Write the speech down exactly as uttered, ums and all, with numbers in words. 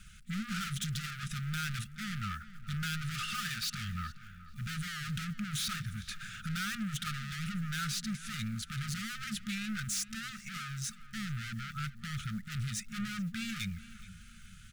You have to deal with a man of honor, a man of the highest honor. Above all, don't lose sight of it. A man who's done a lot of nasty things, but has always been and still is honorable at bottom in his inner being.